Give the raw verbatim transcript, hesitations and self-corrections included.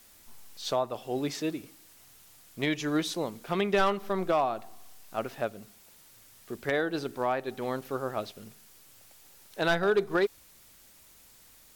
saw the holy city, New Jerusalem, coming down from God out of heaven, prepared as a bride adorned for her husband. And I heard a great